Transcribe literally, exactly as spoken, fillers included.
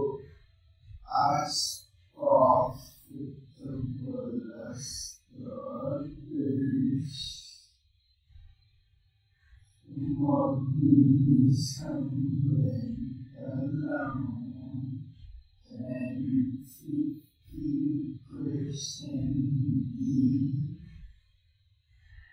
Fifty percent